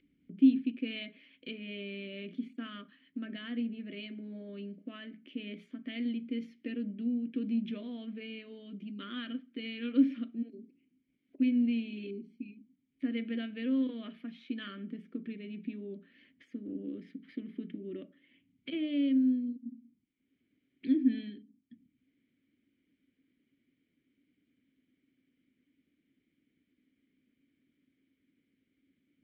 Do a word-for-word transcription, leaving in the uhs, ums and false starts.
scientifiche, e chissà, magari vivremo in qualche satellite sperduto di Giove o di Marte, non lo so. Mm. Quindi sì, sarebbe davvero affascinante scoprire di più su- su- sul futuro. Ehm, mhm.